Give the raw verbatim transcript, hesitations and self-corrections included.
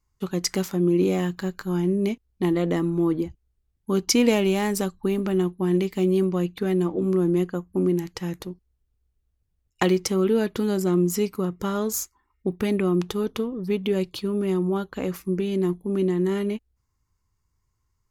katika familia ya kaka wanne na dada mmoja. Otile alianza kuimba na kuandika nyimbo akiwa na umri wa miaka kumi na tatu. Aliteuliwa tuzo za muziki wa Pulse, Upendo wa Mtoto, video ya kiume ya mwaka elfu mbili na kumi na nane